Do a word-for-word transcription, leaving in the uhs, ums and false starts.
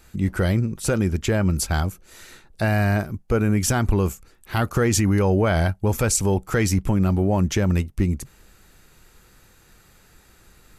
Ukraine. Certainly the Germans have. Uh, but an example of how crazy we all were. Well, first of all, crazy point number one, Germany being